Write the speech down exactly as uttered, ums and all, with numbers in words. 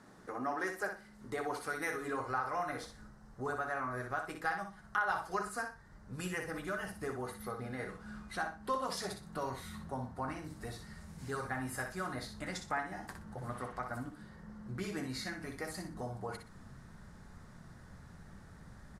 Los noblezas de vuestro dinero y los ladrones, hueva de la del Vaticano, a la fuerza miles de millones de vuestro dinero. O sea, todos estos componentes de organizaciones en España, como en otros partes del mundo, viven y se enriquecen con vuestro